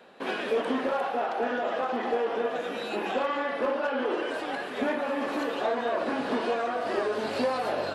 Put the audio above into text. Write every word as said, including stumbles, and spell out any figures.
Non si tratta della faticose, usciamo in contrario. Se non riuscite a una semplice soluzione